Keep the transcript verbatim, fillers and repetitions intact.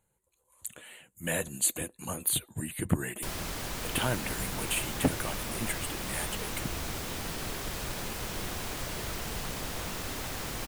Madden spent months recuperating, a time during which he took on an interest in magic.